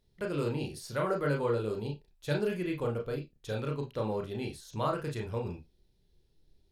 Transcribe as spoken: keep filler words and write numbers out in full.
కర్ణాటకలోని శ్రవణబెళగొళలోని చంద్రగిరి కొండపై చంద్రగుప్త మౌర్యుని స్మారక చిహ్నం ఉంది.